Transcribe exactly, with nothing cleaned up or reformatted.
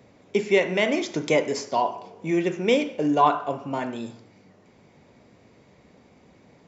If you had managed to get the stock, you would have made a lot of money.